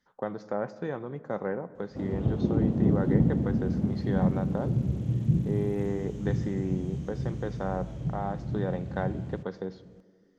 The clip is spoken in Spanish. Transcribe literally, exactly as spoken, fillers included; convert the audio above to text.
Cuando estaba estudiando mi carrera, pues si bien yo soy de Ibagué, que pues es mi ciudad natal, eh, decidí pues empezar a estudiar en Cali, que pues es